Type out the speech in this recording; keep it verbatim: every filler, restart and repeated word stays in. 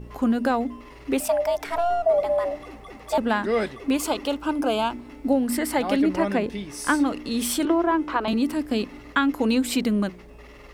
खौनो गाव बेसेन गैथारै मोनदोंमोन जेब्ला बे साइकेल फानग्राया गंसे साइकेलनि थाखाय आंनाव एसेल' रां थानायनि थाखाय आंखौ नेवसिदोंमोन